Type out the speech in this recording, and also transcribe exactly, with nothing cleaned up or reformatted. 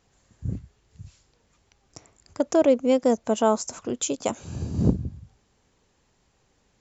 который бегает пожалуйста включите